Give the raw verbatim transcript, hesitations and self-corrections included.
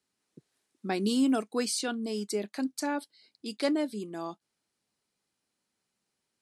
Mae'n un o'r gweision neidr cyntaf i gynefino